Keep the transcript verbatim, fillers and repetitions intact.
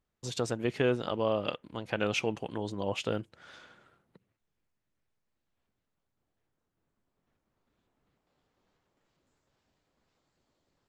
sich das entwickelt, aber man kann ja schon Prognosen aufstellen.